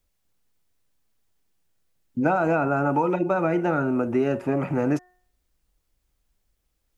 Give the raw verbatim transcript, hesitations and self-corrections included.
لا لا لا، انا بقول لك بقى بعيدا عن الماديات، فاهم؟ احنا